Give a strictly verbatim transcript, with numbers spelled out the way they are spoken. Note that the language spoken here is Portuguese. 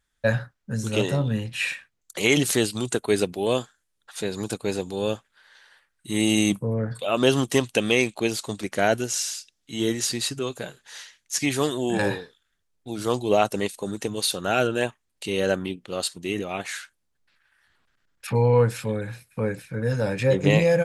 É, Porque exatamente. ele fez muita coisa boa, fez muita coisa boa, e Foi. ao mesmo tempo também coisas complicadas, e ele se suicidou, cara. Diz que João, É, o, o João Goulart também ficou muito emocionado, né? Que era amigo próximo dele, eu acho. foi, foi, foi, foi verdade. É, E ele vem. era